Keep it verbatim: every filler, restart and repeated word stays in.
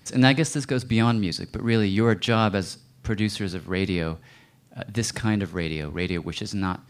And I guess this goes beyond music, but really your job as producers of radio, uh, this kind of radio, radio which is not